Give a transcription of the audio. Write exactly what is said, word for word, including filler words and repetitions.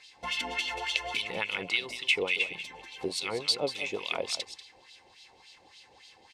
In an ideal situation, the zones are visualized.